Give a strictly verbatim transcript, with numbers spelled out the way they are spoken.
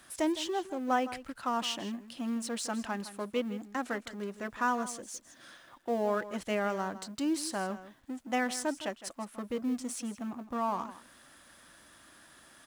Extension of the like precaution, kings are sometimes forbidden ever to leave their palaces, or, if they are allowed to do so, their subjects are forbidden to see them abroad.